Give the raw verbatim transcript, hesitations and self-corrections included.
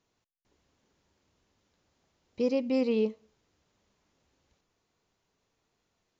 перебери